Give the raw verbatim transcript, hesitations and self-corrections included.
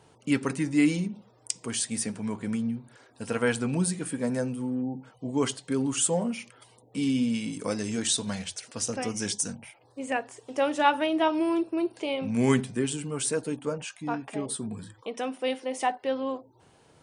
E a partir de aí, depois segui sempre o meu caminho através da música, fui ganhando o gosto pelos sons e, olha, e hoje sou mestre, passado pois. todos estes anos. Exato. Então já vem de há muito, muito tempo. Muito, desde os meus sete, oito anos que, okay. que eu sou músico. Então foi influenciado pelo,